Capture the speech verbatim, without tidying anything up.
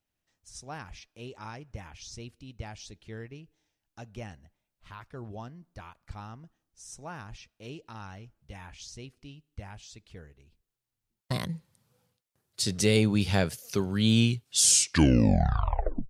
slash AI dash safety dash security. Again, HackerOne.com slash AI dash safety dash security. Today we have three stories.